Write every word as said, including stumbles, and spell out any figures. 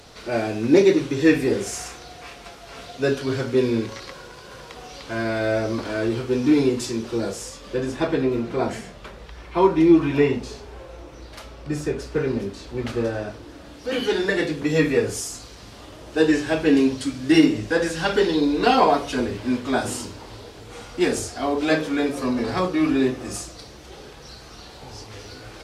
uh, negative behaviors that we have been um, uh, you have been doing it in class, that is happening in class. How do you relate this experiment with the very, very negative behaviors that is happening today, that is happening now actually in class? Yes, I would like to learn from you. How do you relate this?